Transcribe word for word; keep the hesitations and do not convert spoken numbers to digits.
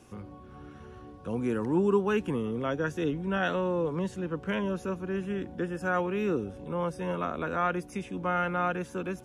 Gonna get a rude awakening. Like I said, if you're not uh, mentally preparing yourself for this shit, that's just how it is. You know what I'm saying? Like, like all this tissue buying, all this stuff, that's